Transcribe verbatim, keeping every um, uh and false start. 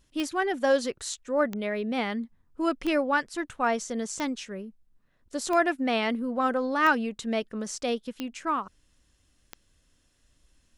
He's one of those extraordinary men who appear once or twice in a century, the sort of man who won't allow you to make a mistake if you try.